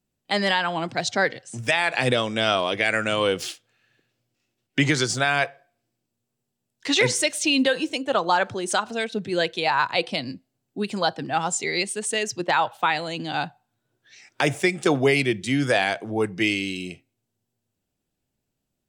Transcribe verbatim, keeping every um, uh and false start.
and then I don't want to press charges. That I don't know. Like, I don't know if, because it's not. Because you're sixteen, don't you think that a lot of police officers would be like, yeah, I can, we can let them know how serious this is without filing a. I think the way to do that would be